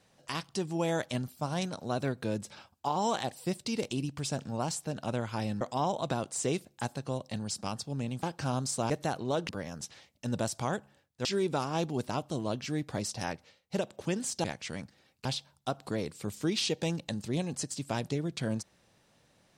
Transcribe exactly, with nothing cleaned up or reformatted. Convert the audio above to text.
activewear, and fine leather goods, all at fifty to eighty percent less than other high-end. They're all about safe, ethical, and responsible manufacturing dot com slash get that lug brands. And the best part? The luxury vibe without the luxury price tag. Hit up Quince Manufacturing dash upgrade for free shipping and three sixty-five day returns.